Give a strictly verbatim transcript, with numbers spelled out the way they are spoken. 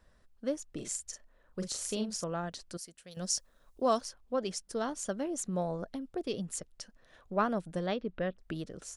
This beast, which seemed so large to Citrinus, was what is to us a very small and pretty insect, one of the ladybird beetles.